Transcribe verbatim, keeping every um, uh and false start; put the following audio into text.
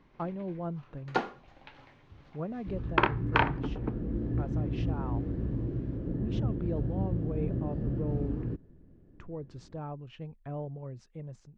I know one thing. When I get that information, as I shall, we shall be a long way on the road towards establishing Elmore's innocence.